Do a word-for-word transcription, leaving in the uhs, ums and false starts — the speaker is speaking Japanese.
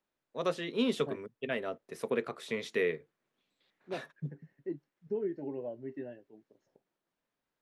私飲食向いてないなってそこで確信して、はい、えどういうところが向いてないなと思ったんですか？